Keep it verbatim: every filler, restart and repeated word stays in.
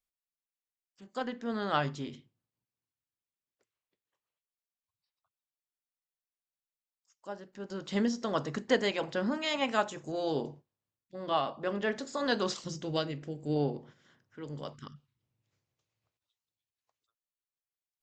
국가대표는 알지. 국가대표도 재밌었던 것 같아. 그때 되게 엄청 흥행해가지고, 뭔가 명절 특선에도 가서도 많이 보고, 그런 것 같아.